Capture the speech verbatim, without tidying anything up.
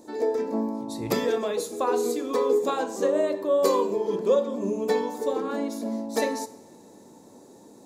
Seria mais fácil fazer como todo mundo faz, sem